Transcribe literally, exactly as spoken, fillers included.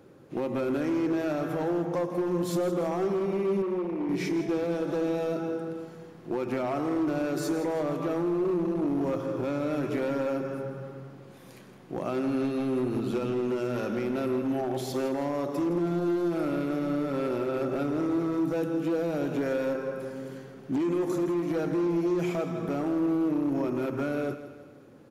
وبنينا فوقكم سبعا شدادا وجعلنا سراجا وهاجا وأنزلنا من المعصرات ماء ثجاجا لنخرج به حبا ونباتا